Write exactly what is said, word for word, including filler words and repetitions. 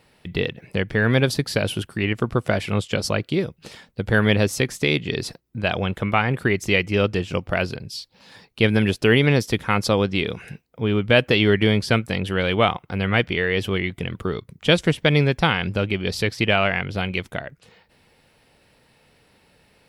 did. Their pyramid of success was created for professionals just like you. The pyramid has six stages that, when combined, creates the ideal digital presence. Give them just thirty minutes to consult with you. We would bet that you are doing some things really well, and there might be areas where you can improve. Just for spending the time, they'll give you a sixty dollars Amazon gift card.